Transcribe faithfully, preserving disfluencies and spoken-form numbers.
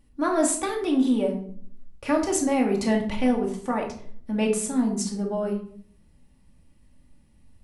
Mamma's standing here." Countess Mary turned pale with fright and made signs to the boy.